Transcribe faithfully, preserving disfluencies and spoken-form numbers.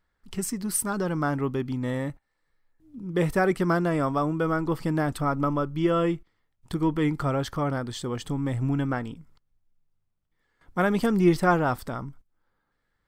کسی دوست نداره من رو ببینه، بهتره که من نیام. و اون به من گفت که نه تو حتما باید بیای، تو گفت به این کاراش کار نداشته باش، تو مهمون منی. منم یکم دیرتر رفتم.